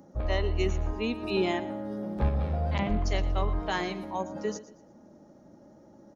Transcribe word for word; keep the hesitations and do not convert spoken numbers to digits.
hotel is three p m and checkout time of this